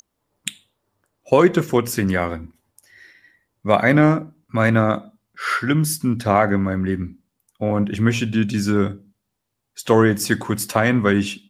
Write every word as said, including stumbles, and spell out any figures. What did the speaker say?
Heute vor zehn Jahren war einer meiner schlimmsten Tage in meinem Leben. Und ich möchte dir diese Story jetzt hier kurz teilen, weil ich